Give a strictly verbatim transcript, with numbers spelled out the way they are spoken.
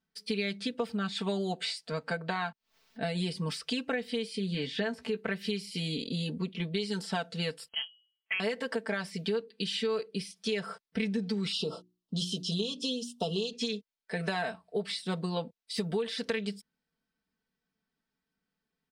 стереотипов нашего общества, когда есть мужские профессии, есть женские профессии, и будь любезен, соответственно. А это как раз идет еще из тех предыдущих десятилетий, столетий, когда общество было все больше традиционно.